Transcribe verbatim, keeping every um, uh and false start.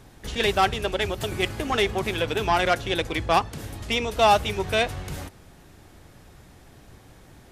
கட்சிகளை தாண்டி இந்த முறை மொத்தம் எட்டு முனை போட்டி நிலவுது மாநகராட்சியில. குறிப்பா திமுக, அதிமுக